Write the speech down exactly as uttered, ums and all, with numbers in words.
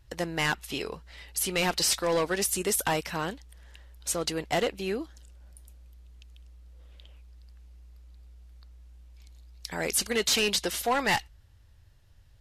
the map view. So you may have to scroll over to see this icon. So I'll do an edit view. Alright, so we're going to change the format